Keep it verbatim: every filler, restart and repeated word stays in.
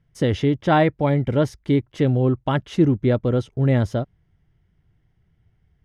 Sachet चाय point rusk केकचें मोल पांचशीं रुपयां परस उणें आसा?